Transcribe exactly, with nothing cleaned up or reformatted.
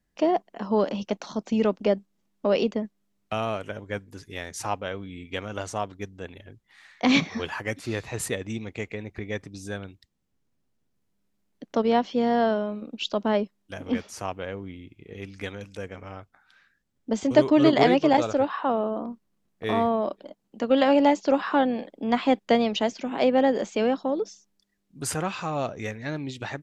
هو هي كانت خطيرة بجد. هو ايه ده؟ اه لا بجد يعني صعبة قوي، جمالها صعب جدا يعني. والحاجات فيها تحسي قديمة كده، كأنك رجعتي بالزمن. الطبيعة فيها مش طبيعية. لا بجد صعب قوي، ايه الجمال ده يا جماعة. بس انت كل اوروجواي الأماكن اللي برضو عايز على فكرة. تروحها. ايه؟ اه. انت كل الأماكن اللي عايز تروحها الناحية التانية، مش عايز تروح أي بلد آسيوية خالص؟ بصراحة يعني انا مش بحب